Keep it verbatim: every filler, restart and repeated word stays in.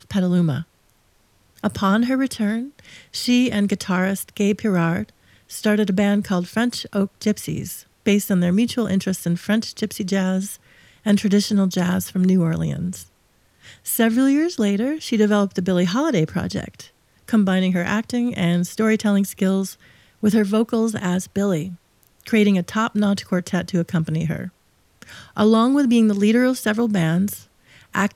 Petaluma. Upon her return, she and guitarist Gabe Pirard started a band called French Oak Gypsies, based on their mutual interest in French gypsy jazz and traditional jazz from New Orleans. Several years later, she developed the Billie Holiday Project, combining her acting and storytelling skills with her vocals as Billie, creating a top-notch quartet to accompany her. Along with being the leader of several bands, act-